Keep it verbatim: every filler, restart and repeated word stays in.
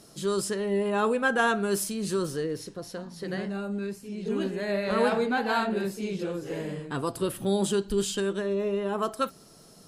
José, ah oui madame, si José, c'est pas ça, c'est là. Madame, si José, ah oui, ah oui madame, si José. À votre front je toucherai, à votre